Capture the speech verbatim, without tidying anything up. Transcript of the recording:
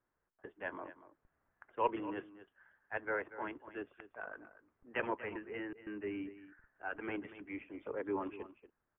this demo. So I'll be using this at various points. This uh, demo page is in, in the uh, the main distribution, so everyone should